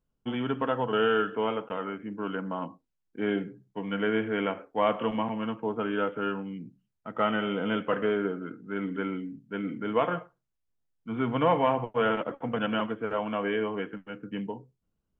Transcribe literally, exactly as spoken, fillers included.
libre para correr toda la tarde sin problema. Eh, ponerle desde las cuatro más o menos puedo salir a hacer un, acá en el, en el parque de- de- del, del, del, del barrio. Entonces, bueno, vas a poder acompañarme aunque sea una vez, dos veces en este tiempo.